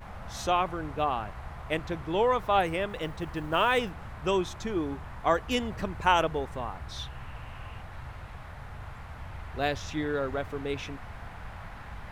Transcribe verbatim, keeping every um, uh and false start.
sovereign God. And to glorify him and to deny those two are incompatible thoughts. Last year, our Reformation